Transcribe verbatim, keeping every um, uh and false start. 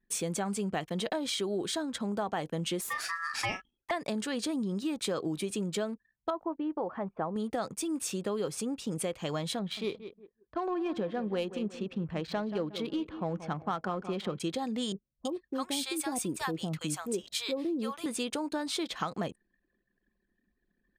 前将近 百分之二十五 上冲到 百分之四十。 但 Android 阵营业者无惧竞争，包括 Vivo 和小米等近期都有新品在台湾上市。通路业者认为，近期品牌商有志一同强化高阶手机战力，同时将性价比推向极致，有利刺激终端市场买。